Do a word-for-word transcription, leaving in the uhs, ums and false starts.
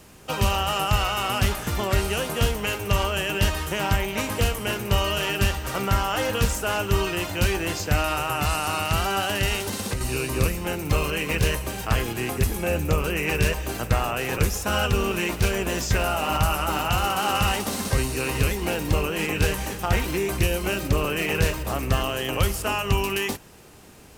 Salule koide shai yo yo men noire heilige men noire dai ro salule koide shai yo yo men noire heilige men noire anai ro salule